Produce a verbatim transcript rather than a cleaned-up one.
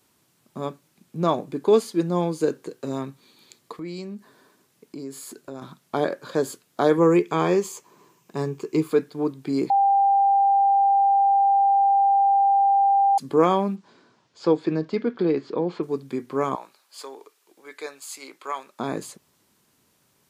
Uh, no, because we know that um, queen is uh, has ivory eyes, and if it would be brown, so phenotypically it also would be brown. So we can see brown eyes.